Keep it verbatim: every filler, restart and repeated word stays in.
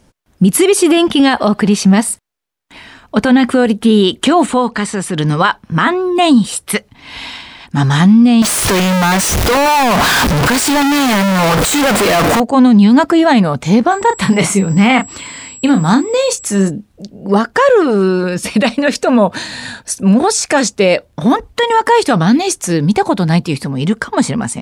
三菱電機がお送りします。大人クオリティ、今日フォーカスするのは万年筆。まあ、万年筆と言いますと、昔はね、あの、中学や高校の入学祝いの定番だったんですよね。今、万年筆、わかる世代の人も、もしかして、本当に若い人は万年筆見たことないっていう人もいるかもしれません。